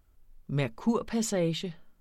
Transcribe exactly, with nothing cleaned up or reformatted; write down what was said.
Merkurpassage